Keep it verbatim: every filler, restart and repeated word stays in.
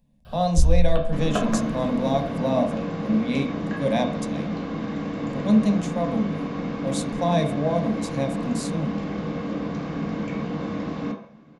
Hans laid our provisions upon a block of lava, and we ate with good appetite. But one thing troubled me. Our supply of water was half consumed.